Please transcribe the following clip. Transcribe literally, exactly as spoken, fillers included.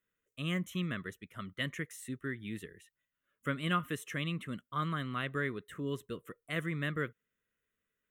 and team members become Dentrix super users. From in-office training to an online library with tools built for every member of